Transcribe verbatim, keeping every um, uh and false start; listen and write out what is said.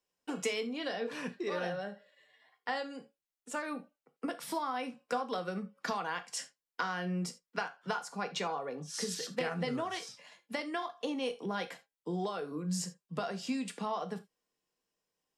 din, you know, yeah. whatever. Um, so McFly, God love him, can't act, and that that's quite jarring because they're, they're not they're not in it like loads, but a huge part of the